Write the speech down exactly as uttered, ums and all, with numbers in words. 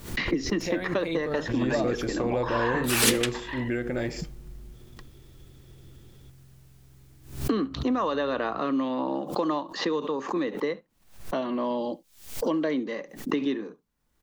Yes, it's solar power will be recognized. うん、今はだからあのこの仕事を含めてあのオンラインでできる